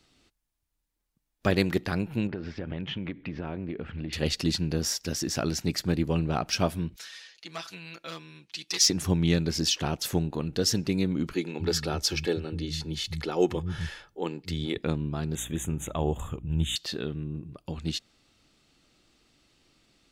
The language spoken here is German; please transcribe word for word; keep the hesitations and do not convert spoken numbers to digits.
bei dem Gedanken, dass es ja Menschen gibt, die sagen, die Öffentlich-Rechtlichen, das, das ist alles nichts mehr, die wollen wir abschaffen. Die machen, ähm, die desinformieren, das ist Staatsfunk und das sind Dinge im Übrigen, um das klarzustellen, an die ich nicht glaube und die ähm, meines Wissens auch nicht, ähm, auch nicht